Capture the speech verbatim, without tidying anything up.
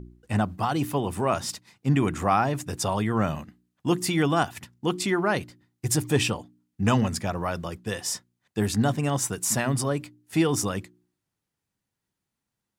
and a body full of rust into a drive that's all your own. Look to your left. Look to your right. It's official. No one's got a ride like this. There's nothing else that sounds like, feels like,